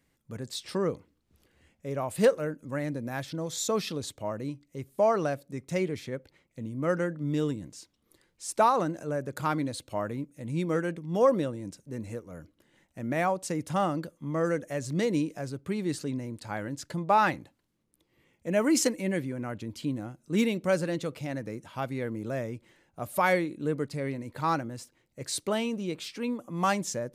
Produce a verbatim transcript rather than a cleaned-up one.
But it's true. Adolf Hitler ran the National Socialist Party, a far-left dictatorship, and he murdered millions. Stalin led the Communist Party, and he murdered more millions than Hitler. And Mao Zedong murdered as many as the previously named tyrants combined. In a recent interview in Argentina, leading presidential candidate Javier Milei, a fiery libertarian economist, explained the extreme mindset